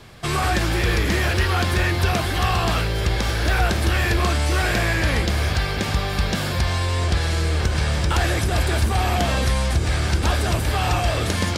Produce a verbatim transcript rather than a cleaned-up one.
Meinen wir hier niemand hinterfragt, Herr Dreh und Dreh. Eiligst auf der Faust, Hand auf Faust.